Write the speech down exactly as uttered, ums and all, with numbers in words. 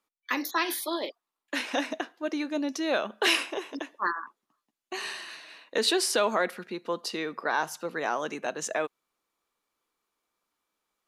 I'm five foot. What are you going to do? Yeah. It's just so hard for people to grasp a reality that is out.